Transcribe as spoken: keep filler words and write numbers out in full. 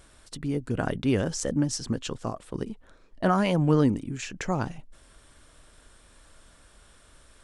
"To be a good idea," said Missus Mitchell thoughtfully, "and I am willing that you should try."